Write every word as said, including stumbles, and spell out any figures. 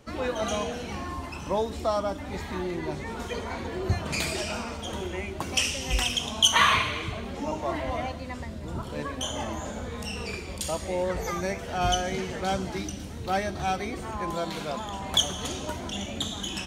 Ito yung ano, roll star at kistinina. Ready naman. Ready naman. Tapos, next ay Randy, Ryan Aris and Randy Rap.